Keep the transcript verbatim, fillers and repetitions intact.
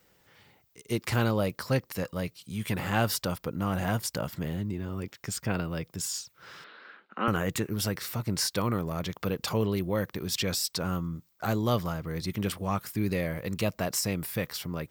it kind of like clicked that like you can have stuff but not have stuff, man. You know, like it's kind of like this. I don't know. It, it was like fucking stoner logic, but it totally worked. It was just, um, I love libraries. You can just walk through there and get that same fix from like